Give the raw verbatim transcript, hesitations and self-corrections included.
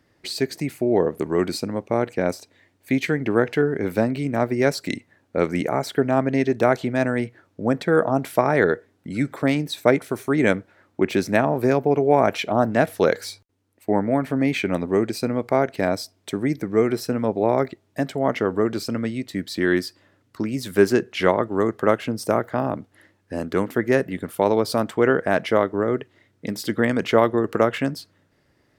sixty-four of the Road to Cinema podcast, featuring director Evgeny Navievsky of the Oscar-nominated documentary Winter on Fire, Ukraine's Fight for Freedom, which is now available to watch on Netflix. For more information on the Road to Cinema podcast, to read the Road to Cinema blog, and to watch our Road to Cinema YouTube series, please visit jog road productions dot com. And don't forget, you can follow us on Twitter at jog road, Instagram at jog road productions,